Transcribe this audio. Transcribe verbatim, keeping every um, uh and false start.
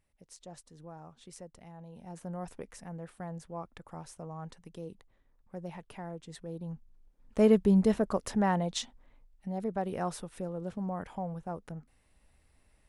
"It's just as well," she said to Annie, as the Northwicks and their friends walked across the lawn to the gate, where they had carriages waiting. "They'd have been difficult to manage, and everybody else will feel a little more at home without them."